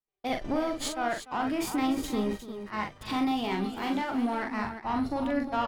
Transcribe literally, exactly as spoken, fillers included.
It will start August nineteenth at ten a m Find out more at baumholder dot